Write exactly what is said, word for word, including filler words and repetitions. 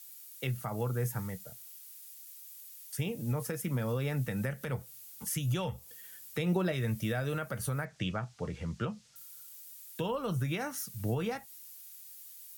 en favor de esa meta. ¿Sí? No sé si me voy a entender, pero si yo tengo la identidad de una persona activa, por ejemplo, todos los días voy a